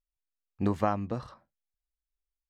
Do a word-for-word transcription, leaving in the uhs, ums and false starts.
november